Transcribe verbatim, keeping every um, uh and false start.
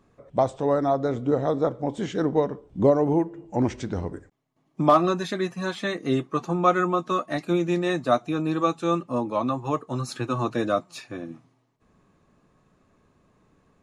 বাস্তবায়ন আদেশ দুই হাজার পঁচিশের উপর গণভোট অনুষ্ঠিত হবে। বাংলাদেশের ইতিহাসে এই প্রথমবারের মতো একই দিনে জাতীয় নির্বাচন ও গণভোট অনুষ্ঠিত হতে যাচ্ছে।